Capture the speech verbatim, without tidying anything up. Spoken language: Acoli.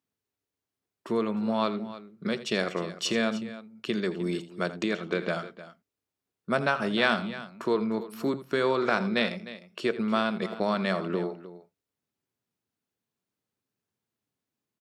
Twolo mol me ceto cen ki luwic madit adada. Ma naka yang twol nwok pud pe olanne kit man ikwone olu.